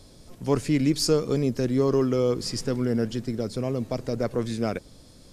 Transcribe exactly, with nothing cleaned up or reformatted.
vor fi lipsă în interiorul sistemului energetic național în partea de aprovizionare.